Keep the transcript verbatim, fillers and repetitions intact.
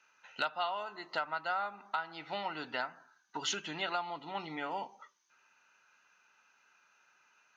La parole est à Madame Anne-Yvon Le Dain pour soutenir l'amendement numéro